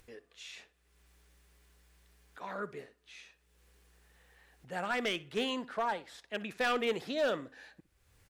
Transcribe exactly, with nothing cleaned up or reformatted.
Garbage. That I may gain Christ and be found in him,